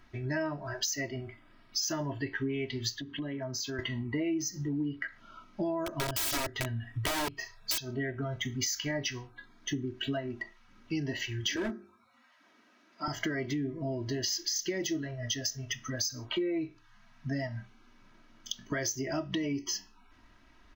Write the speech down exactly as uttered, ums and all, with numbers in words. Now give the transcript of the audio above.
Now I'm setting some of the creatives to play on certain days in the week or on a certain date, so they're going to be scheduled to be played in the future. After I do all this scheduling, I just need to press OK, then press the update,